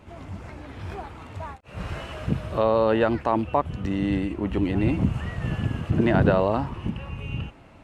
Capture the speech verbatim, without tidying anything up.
Uh, yang tampak di ujung ini, ini adalah